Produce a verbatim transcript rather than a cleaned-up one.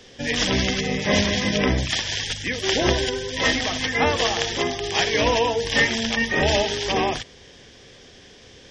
Орел